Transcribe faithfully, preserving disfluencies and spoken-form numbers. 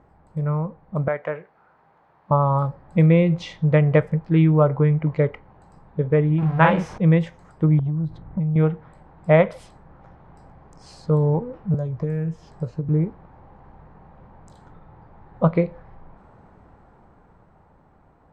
you know a better uh, image, then definitely you are going to get a very nice image to be used in your ads. So like this possibly. Okay,